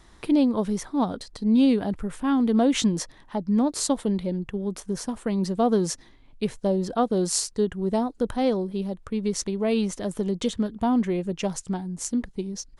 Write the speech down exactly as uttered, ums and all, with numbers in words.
quickening of his heart to new and profound emotions had not softened him towards the sufferings of others, if those others stood without the pale he had previously raised as the legitimate boundary of a just man's sympathies.